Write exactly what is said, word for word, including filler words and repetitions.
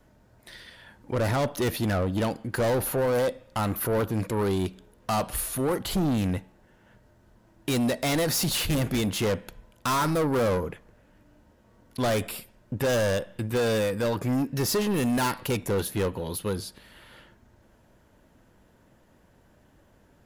Would have helped if, you know, you don't go for it on fourth and three, up fourteen in the N F C Championship on the road. Like, the the the decision to not kick those field goals was